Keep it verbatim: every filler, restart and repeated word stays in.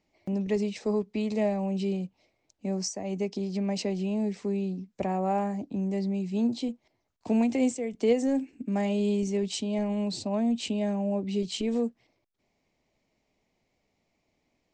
No Brasil de Farroupilha, onde eu saí daqui de Machadinho e fui para lá em dois mil e vinte, com muita incerteza, mas eu tinha um sonho, tinha um objetivo.